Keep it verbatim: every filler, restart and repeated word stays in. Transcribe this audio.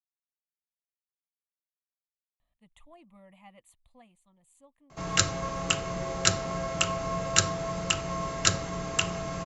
The toy bird had its place on a silken...